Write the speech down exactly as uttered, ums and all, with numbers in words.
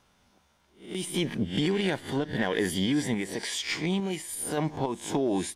You see, the beauty of Flipnote is using these extremely simple tools